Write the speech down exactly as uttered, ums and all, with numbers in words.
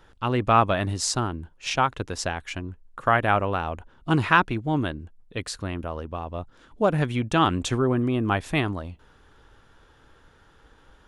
Ali Baba and his son, shocked at this action, cried out aloud. "Unhappy woman!" exclaimed Ali Baba, "what have you done to ruin me and my family?"